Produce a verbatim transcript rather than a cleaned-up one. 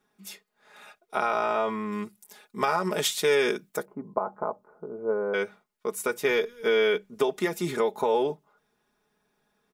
Um, mám ešte taký backup, že v podstate uh, do piatich rokov